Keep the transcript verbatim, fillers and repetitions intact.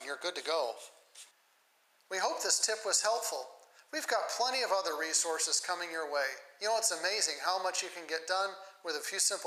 you're good to go. We hope this tip was helpful. We've got plenty of other resources coming your way. You know, it's amazing how much you can get done with a few simple